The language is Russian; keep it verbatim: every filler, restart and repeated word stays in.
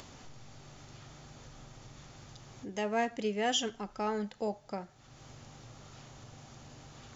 давай привяжем аккаунт okko